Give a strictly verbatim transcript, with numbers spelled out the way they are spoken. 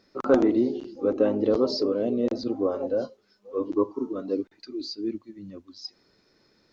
kabiri batangira basobanura neza u Rwanda bavuga ko u Rwanda rufite urusobe rw'ibinyabuzima